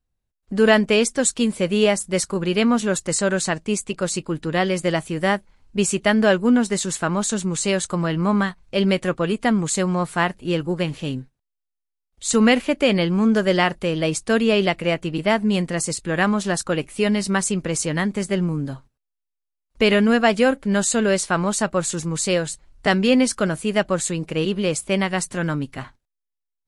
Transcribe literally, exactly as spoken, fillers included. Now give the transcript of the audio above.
Durante estos quince días descubriremos los tesoros artísticos y culturales de la ciudad, visitando algunos de sus famosos museos como el MoMA, el Metropolitan Museum of Art y el Guggenheim. Sumérgete en el mundo del arte, la historia y la creatividad mientras exploramos las colecciones más impresionantes del mundo. Pero Nueva York no solo es famosa por sus museos, también es conocida por su increíble escena gastronómica.